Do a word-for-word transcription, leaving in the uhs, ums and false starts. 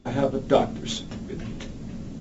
I have a doctor's certificate.